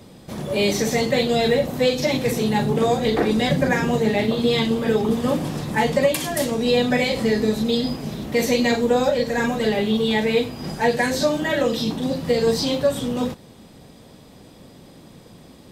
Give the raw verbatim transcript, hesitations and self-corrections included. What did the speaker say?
eh, sesenta y nueve, fecha en que se inauguró el primer tramo de la línea número uno, al treinta de noviembre del dos mil, que se inauguró el tramo de la línea B, alcanzó una longitud de doscientos uno